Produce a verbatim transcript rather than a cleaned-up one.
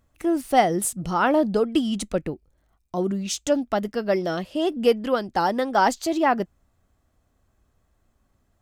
Michael Phelps ಭಾಳ ದೊಡ್ಡ್ ಈಜ್ಪಟು. ಅವ್ರು ಇಷ್ಟೊಂದ್ ಪದಕಗಳ್ನ ಹೇಗ್ ಗೆದ್ರು ಅಂತ ನಂಗ್ ಆಶ್ಚರ್ಯ ಆಗತ್ತೆ!